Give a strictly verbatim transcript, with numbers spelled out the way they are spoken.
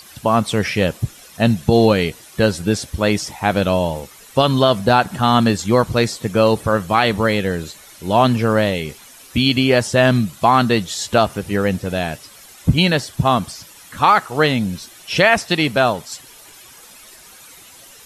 sponsorship, and boy, does this place have it all. Fun Love dot com is your place to go for vibrators, lingerie, B D S M bondage stuff if you're into that, penis pumps, cock rings, chastity belts,